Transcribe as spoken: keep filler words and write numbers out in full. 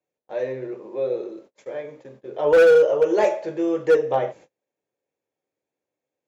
I will trying to do. I will. I would like to do dirt bike.